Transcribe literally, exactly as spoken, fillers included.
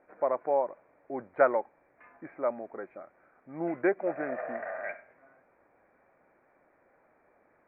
par rapport au dialogue islamo-chrétien. Nous, dès qu'on vient ici,